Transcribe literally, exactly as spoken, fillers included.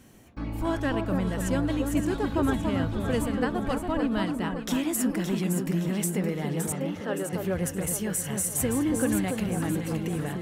Fue otra recomendación del Instituto Home and Health, presentado por Pony Malta. ¿Quieres un cabello nutrido este verano? Seis óleos de flores preciosas se unen con una crema nutritiva.